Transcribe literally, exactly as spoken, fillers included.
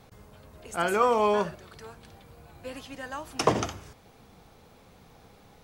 Ist das Hallo? Wahr, Doktor? Werde ich wieder laufen können?